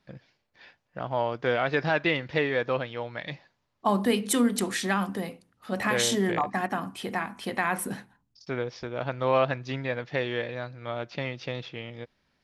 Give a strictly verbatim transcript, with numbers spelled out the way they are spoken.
然后对，而且他的电影配乐都很优美。哦，对，就是久石让，对，和他是老对对，搭档，铁搭铁搭子。是的，是的，很多很经典的配乐，像什么《千与千寻》